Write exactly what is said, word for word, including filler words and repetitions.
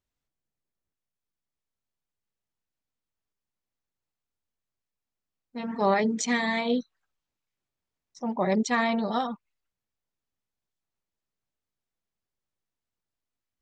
Em có anh trai, xong có em trai nữa.